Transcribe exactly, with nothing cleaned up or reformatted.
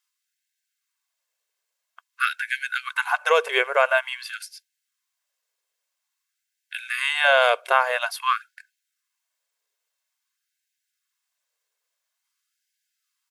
لا ده جامد قوي، ده لحد دلوقتي بيعملوا عليها ميمز يا اسطى. اللي هي بتاع هي الاسواق.